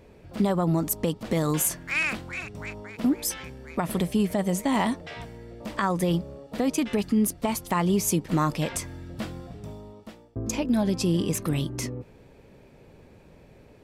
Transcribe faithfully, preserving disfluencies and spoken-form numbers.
No one wants big bills. Oops, ruffled a few feathers there. Aldi, voted Britain's best value supermarket. Technology is great.